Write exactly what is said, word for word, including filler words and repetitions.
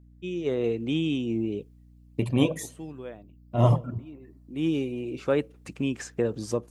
ليه ليه تكنيكس. اصوله يعني. اه اه. ليه ليه شويه تكنيكس كده بالظبط.